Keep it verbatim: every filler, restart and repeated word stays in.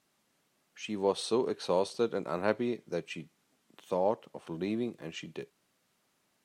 She was so exhausted and unhappy that she thought of leaving, and she did.